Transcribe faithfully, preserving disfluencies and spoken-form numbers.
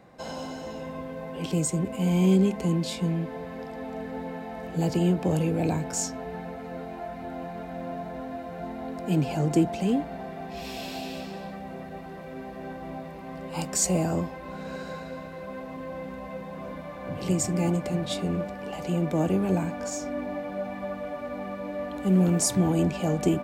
Releasing any tension, letting your body relax. Inhale deeply. Exhale. Releasing any tension, letting your body relax. And once more, inhale deep.